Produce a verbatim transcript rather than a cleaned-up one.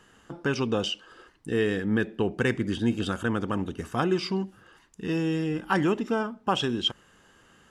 παίζοντας ε, με το πρέπει της νίκης να χρέμεται πάνω το κεφάλι σου. Ε, αλλιώτικα πας